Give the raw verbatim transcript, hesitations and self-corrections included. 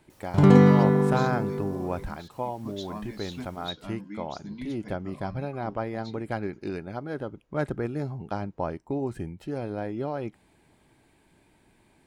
การก็สร้างตัวฐานข้อมูลที่เป็นสมาชิกก่อนที่จะมีการพัฒนาไปยังบริการอื่นๆนะครับไม่ว่าจะว่าจะเป็นเรื่องของการปล่อยกู้สินเชื่อรายย่อย